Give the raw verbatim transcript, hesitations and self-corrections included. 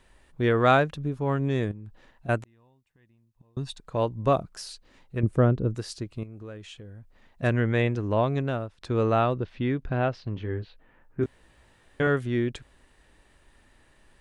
We arrived before noon at the old trading post called Buck's, in front of the Stickeen Glacier, and remained long enough to allow the few passengers who interviewed